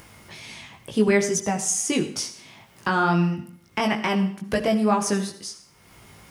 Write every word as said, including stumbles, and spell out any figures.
He wears his best suit. Um, and, and, but then you also